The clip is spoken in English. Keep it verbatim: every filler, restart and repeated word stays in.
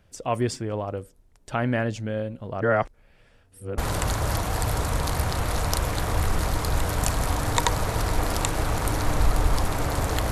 It's obviously a lot of time management, a lot of it.